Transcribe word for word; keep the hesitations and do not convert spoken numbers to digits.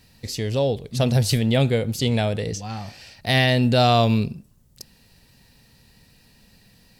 six years old, sometimes even younger. I'm seeing nowadays. Wow. And um,